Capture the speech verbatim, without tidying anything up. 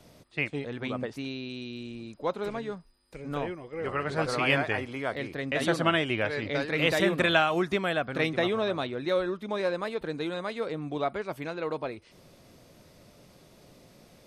Sí. ¿El veinticuatro de mayo? treinta y uno, no, creo. Yo creo que es el siguiente. Hay liga aquí. El treinta y uno. Esa semana hay liga, sí. El treinta y uno. Es entre la última y la penúltima. treinta y uno de mayo. El, día, el último día de mayo, treinta y uno de mayo, en Budapest, la final de la Europa League.